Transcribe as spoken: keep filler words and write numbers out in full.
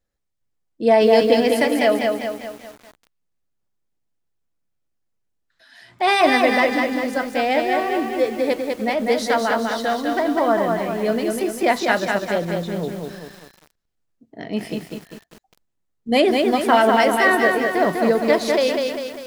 E aí eu tenho esse anel. É, na verdade, a gente usa a pedra, de, de, né, deixa lá no chão e vai embora, né? E eu nem sei se achar essa pedra de novo. Enfim, nem, nem não falaram mais nada. Então, fui eu que achei.